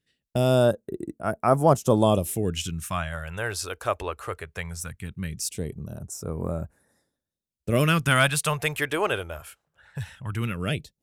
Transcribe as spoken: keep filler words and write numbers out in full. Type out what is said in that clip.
Uh, I, I've watched a lot of Forged in Fire, and there's a couple of crooked things that get made straight in that. So, uh, thrown out there, I just don't think you're doing it enough. Or doing it right.